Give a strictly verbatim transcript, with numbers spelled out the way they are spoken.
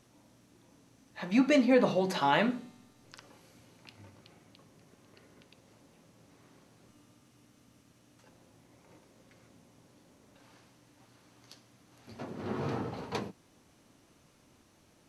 Have you been here the whole time?